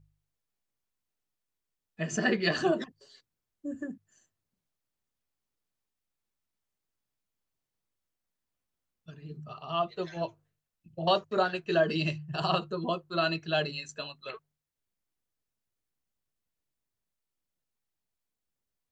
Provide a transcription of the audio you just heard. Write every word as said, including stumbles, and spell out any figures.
ऐसा है क्या? अरे वाह, आप तो बहुत बहुत पुराने खिलाड़ी हैं। आप तो बहुत पुराने खिलाड़ी हैं इसका मतलब।